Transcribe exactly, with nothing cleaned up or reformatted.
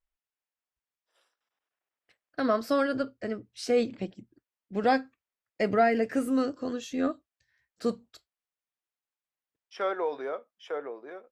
Tamam, sonra da hani şey, peki Burak Ebra'yla kız mı konuşuyor? Tut. Şöyle oluyor, şöyle oluyor.